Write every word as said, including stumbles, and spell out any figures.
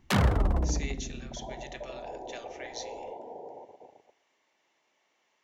Sage loves vegetable jalfrezi.